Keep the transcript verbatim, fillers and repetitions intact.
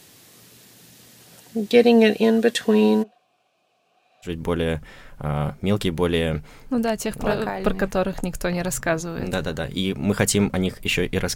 Getting it in between. Более uh, мелкие, более... Ну да, тех, про, про которых никто не рассказывает. Да-да-да, и мы хотим о них еще и рассказать.